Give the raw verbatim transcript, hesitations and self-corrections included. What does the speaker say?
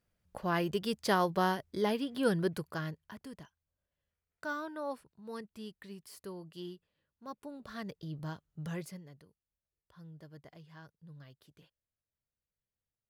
ꯈ꯭ꯋꯥꯏꯗꯒꯤ ꯆꯥꯎꯕ ꯂꯥꯏꯔꯤꯛ ꯌꯣꯟꯕ ꯗꯨꯀꯥꯟ ꯑꯗꯨꯗ "ꯀꯥꯎꯟꯠ ꯑꯣꯐ ꯃꯣꯟꯇꯤ ꯀ꯭ꯔꯤꯁꯇꯣ"ꯒꯤ ꯃꯄꯨꯡ ꯐꯥꯅ ꯏꯕ ꯚꯔꯖꯟ ꯑꯗꯨ ꯐꯪꯗꯕꯗ ꯑꯩꯍꯥꯛ ꯅꯨꯡꯉꯥꯏꯈꯤꯗꯦ ꯫